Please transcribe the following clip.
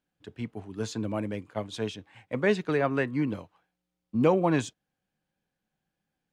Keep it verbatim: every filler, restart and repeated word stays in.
to people who listen to Money Making Conversation. And basically, I'm letting you know, no one is